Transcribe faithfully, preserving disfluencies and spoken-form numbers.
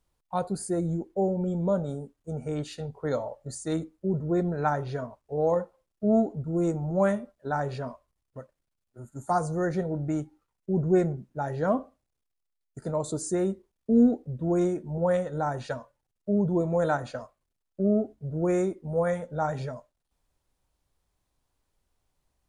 Or to say you owe me money in Haitian Creole. You say ou dwe l'argent or ou dwe moins l'argent. But the fast version would be ou dwe l'argent. You can also say ou dwe moins l'argent. Ou dwe moins l'argent. Ou dwe moins l'argent.